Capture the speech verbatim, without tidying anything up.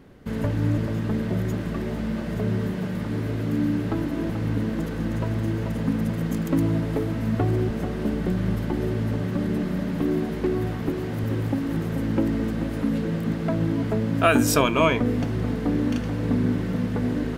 Oh, this is so annoying.